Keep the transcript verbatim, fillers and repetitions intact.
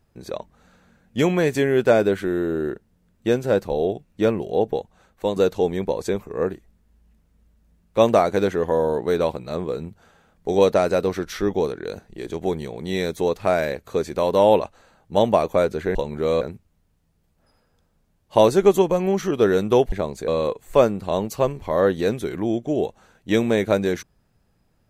你想，英妹今日带的是腌菜头、腌萝卜，放在透明保鲜盒里。刚打开的时候味道很难闻，不过大家都是吃过的人，也就不扭捏作态客气叨叨了，忙把筷子是捧着。好些个坐办公室的人都上前，呃，饭堂餐盘沿嘴路过，英妹看见